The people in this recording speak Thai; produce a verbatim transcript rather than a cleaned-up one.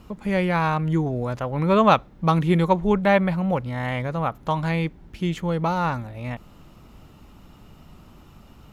ก็พยายามอยู่แต่มันก็ต้องแบบบางทีนิวก็พูดได้ไม่ทั้งหมดไงก็ต้องแบบต้องให้พี่ช่วยบ้างอะไรเงี้ย